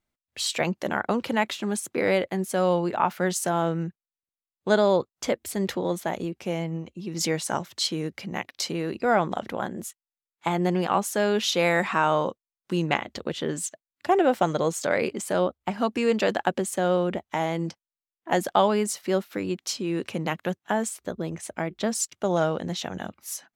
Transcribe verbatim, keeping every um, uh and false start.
strengthen our own connection with spirit. And so we offer some little tips and tools that you can use yourself to connect to your own loved ones. And then we also share how we met, which is kind of a fun little story. So I hope you enjoyed the episode. And as always, feel free to connect with us. The links are just below in the show notes.